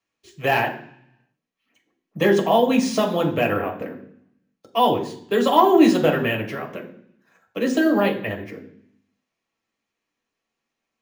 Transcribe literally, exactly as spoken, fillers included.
that there's always someone better out there. Always. There's always a better manager out there. But is there a right manager?